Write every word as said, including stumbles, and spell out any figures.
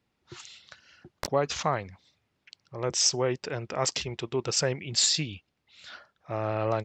Quite fine. Let's wait and ask him to do the same in C uh, language.